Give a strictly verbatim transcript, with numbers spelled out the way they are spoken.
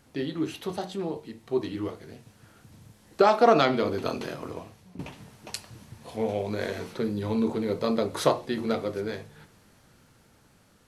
でいる人たちも一方でいるわけね。だから涙が出たんだよ俺は。こうね、本当に日本の国がだんだん腐っていく中でね、